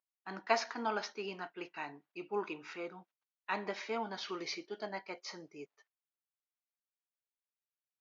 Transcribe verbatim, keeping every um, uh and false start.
En cas que no l'estiguin aplicant i vulguin fer-ho, han de fer una sol·licitud en aquest sentit.